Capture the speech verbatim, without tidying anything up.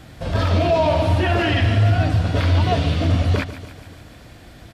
World Series.